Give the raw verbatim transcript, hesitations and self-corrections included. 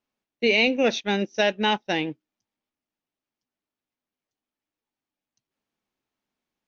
The Englishman said nothing.